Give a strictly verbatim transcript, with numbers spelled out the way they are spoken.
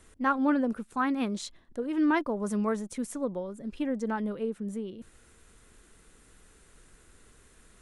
Not one of them could fly an inch, though even Michael was in words of two syllables, and Peter did not know A from Z.